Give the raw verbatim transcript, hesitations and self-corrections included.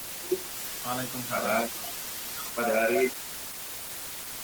Waalaikumsalam. Pada hari